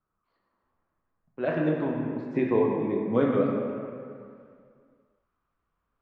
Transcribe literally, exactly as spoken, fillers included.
في الاخر نمتوا في ستيت هو. المهم بقى،